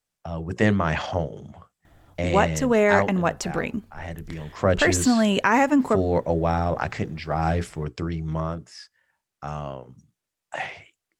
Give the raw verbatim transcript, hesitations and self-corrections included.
uh, within my home. And what to wear and, and what to bring. I had to be on crutches. Personally, I have incorporated for a while. I couldn't drive for three months. Um,